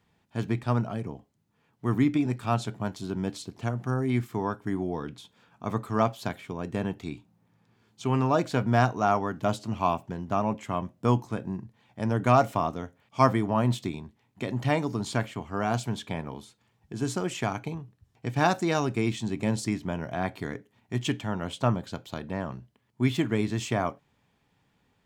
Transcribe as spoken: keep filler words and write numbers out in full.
has become an idol. We're reaping the consequences amidst the temporary euphoric rewards of a corrupt sexual identity. So when the likes of Matt Lauer, Dustin Hoffman, Donald Trump, Bill Clinton, and their godfather, Harvey Weinstein, get entangled in sexual harassment scandals, is this so shocking? If half the allegations against these men are accurate, it should turn our stomachs upside down. We should raise a shout.